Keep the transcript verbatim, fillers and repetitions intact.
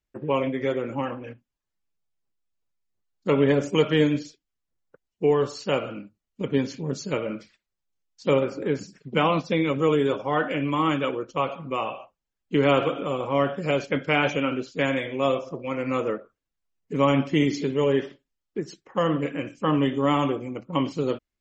dwelling together in harmony. So we have Philippians four seven. Philippians four seven. So it's, it's balancing of really the heart and mind that we're talking about. You have a heart that has compassion, understanding, love for one another. Divine peace is really, it's permanent and firmly grounded in the promises of